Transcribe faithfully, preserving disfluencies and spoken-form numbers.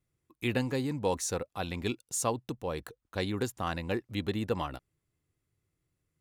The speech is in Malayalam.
ഇടങ്കയ്യൻ ബോക്സർ അല്ലെങ്കിൽ സൗത്ത്പോയ്ക്ക് കൈയുടെ സ്ഥാനങ്ങൾ വിപരീതമാണ്.